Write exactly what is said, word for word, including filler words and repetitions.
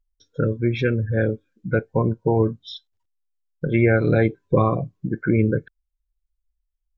The Vision have the Concorde's rear light bar between the